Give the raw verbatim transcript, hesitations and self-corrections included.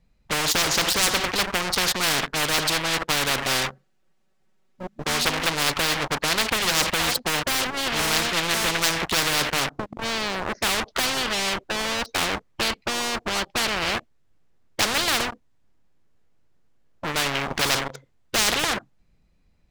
तो सबसे ज्यादा मतलब कौन सा इसमें राज्य में पाया जाता है? तो सब मतलब वहाँ का एक होता है ना कि यहाँ पे इसको इम्प्लीमेंट किया गया था। साउथ का ही है, तो साउथ के तो बहुत सारे हैं। तमिलनाडु नहीं, गलत। केरला।